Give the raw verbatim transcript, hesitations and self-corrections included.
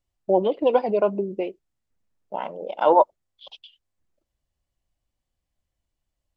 هو ممكن الواحد يربي ازاي؟ يعني او